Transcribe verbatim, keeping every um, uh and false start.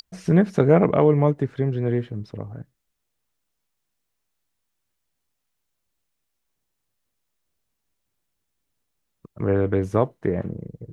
بس نفسي اجرب اول مالتي فريم جنريشن بصراحه يعني. ب- بالظبط يعني.